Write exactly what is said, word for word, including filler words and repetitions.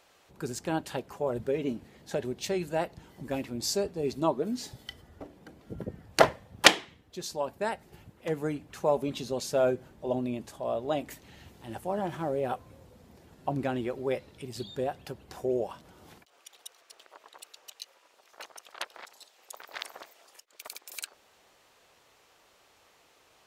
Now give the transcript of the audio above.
because it's going to take quite a beating. So to achieve that, I'm going to insert these noggins just like that every twelve inches or so along the entire length. And if I don't hurry up, I'm going to get wet. It is about to pour.